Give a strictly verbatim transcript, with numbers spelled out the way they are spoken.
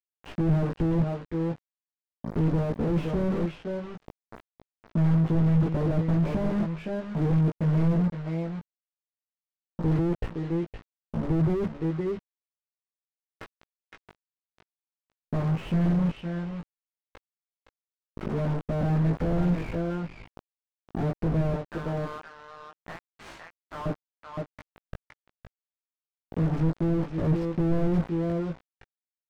you have to have to do the operation and to identify the function, giving it a name, name, delete, delete, delete, delete, function, one parameter, after that, execute S Q L.